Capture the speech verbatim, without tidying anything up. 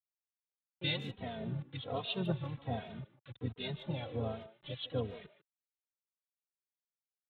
Dandytown is also the hometown of the dancing outlaw Jesco White.